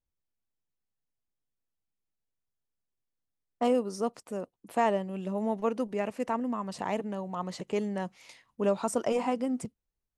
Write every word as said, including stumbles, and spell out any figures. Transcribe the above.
ايوه بالظبط. فعلا، واللي هما برضو بيعرفوا يتعاملوا مع مشاعرنا ومع مشاكلنا، ولو حصل اي حاجة انت